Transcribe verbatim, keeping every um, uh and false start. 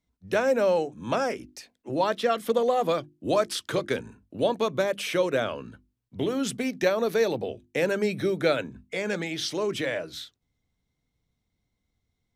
Dino-mite. Watch out for the lava. What's cooking? Wumpa-Bat Showdown. Blues Beatdown available. Enemy Goo Gun. Enemy Slow Jazz.